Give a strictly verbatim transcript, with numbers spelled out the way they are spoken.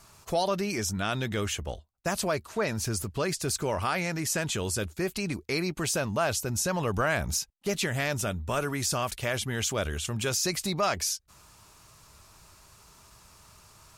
Quality is non-negotiable. That's why Quince is the place to score high-end essentials at fifty to eighty percent less than similar brands. Get your hands on buttery soft cashmere sweaters from just sixty bucks.